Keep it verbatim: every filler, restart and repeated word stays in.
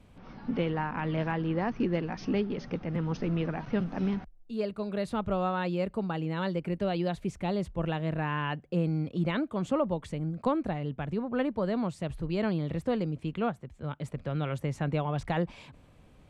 de la legalidad y de las leyes que tenemos de inmigración también. Y el Congreso aprobaba ayer, convalidaba el decreto de ayudas fiscales por la guerra en Irán, con solo Vox en contra. El Partido Popular y Podemos se abstuvieron y el resto del hemiciclo, exceptuando a los de Santiago Abascal,